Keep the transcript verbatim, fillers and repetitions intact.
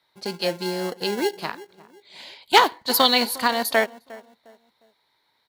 to give you a recap. Yeah, just want to kind of start